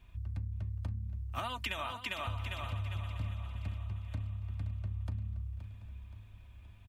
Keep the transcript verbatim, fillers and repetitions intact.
沖縄沖縄沖縄沖縄